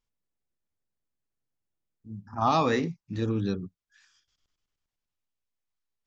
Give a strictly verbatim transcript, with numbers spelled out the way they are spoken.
हाँ भाई, जरूर जरूर।